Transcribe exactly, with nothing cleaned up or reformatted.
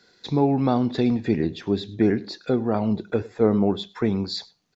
A small mountain village was built around a thermal springs.